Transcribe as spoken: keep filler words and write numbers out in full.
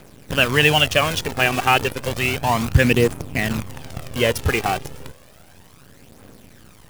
People that really want a challenge can play on the hard difficulty, on primitive, and yeah, it's pretty hard.